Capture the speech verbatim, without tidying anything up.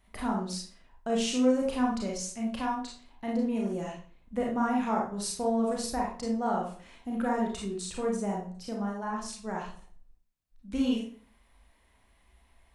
comes, assure the Countess and Count and Amelia that my heart was full of respect and love and gratitude towards them till my last breath. These